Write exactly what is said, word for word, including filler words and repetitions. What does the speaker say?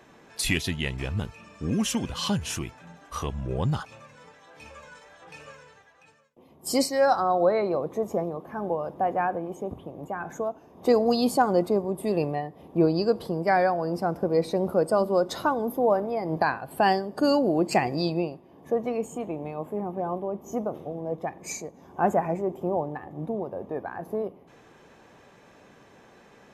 却是演员们无数的汗水和磨难。其实啊、呃，我也有之前有看过大家的一些评价，说这个巫一相的这部剧里面有一个评价让我印象特别深刻，叫做唱作念打翻，歌舞展意韵。说这个戏里面有非常非常多基本功的展示，而且还是挺有难度的，对吧？所以